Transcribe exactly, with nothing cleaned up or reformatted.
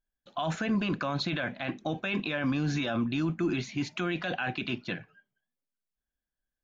It has often been considered an open-air museum due to its historical architecture.